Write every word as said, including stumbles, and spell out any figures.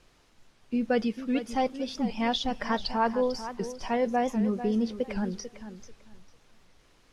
Über die frühzeitlichen Herrscher Karthagos ist teilweise nur wenig bekannt.